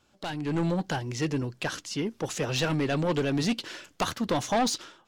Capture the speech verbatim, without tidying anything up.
de nos montagnes et de nos quartiers pour faire germer l'amour de la musique partout en France.